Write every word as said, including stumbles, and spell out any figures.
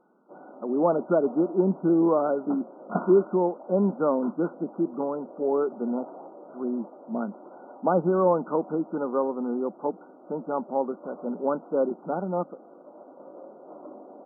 We want to try to get into uh, the spiritual end zone just to keep going for the next three months. My hero and co-patron of Relevant Radio, Pope Saint John Paul the Second, once said, it's not enough